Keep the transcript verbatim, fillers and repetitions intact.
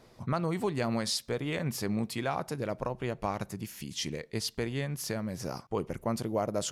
Ma noi vogliamo esperienze mutilate della propria parte difficile, esperienze a metà. Poi per quanto riguarda